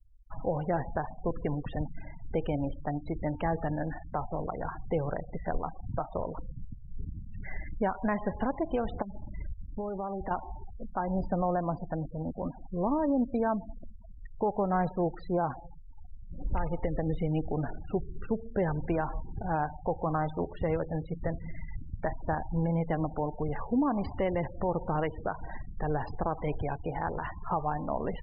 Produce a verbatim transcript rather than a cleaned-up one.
ohjaa sitä tutkimuksen tekemistä nyt sitten käytännön tasolla ja teoreettisella tasolla. Ja näistä strategioista voi valita, tai niissä on olemassa tämmöisiä niin kuin laajempia kokonaisuuksia, tai sitten tämmöisiä niin kuin suppeampia ää, kokonaisuuksia, joita nyt sitten tässä menetelmäpolkujen humanisteille portaalissa tällä strategiakehällä havainnollistaa.